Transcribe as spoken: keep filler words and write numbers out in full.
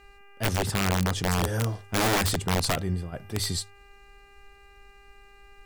every time I'm watching it. Yeah. And he messaged me on Saturday and he's like, this is